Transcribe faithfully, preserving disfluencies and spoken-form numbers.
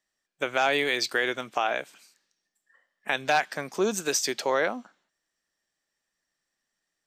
the value is greater than five. And that concludes this tutorial.